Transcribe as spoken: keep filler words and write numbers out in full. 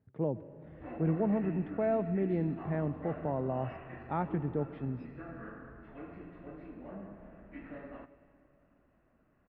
club. With a one hundred twelve million pound football loss after deductions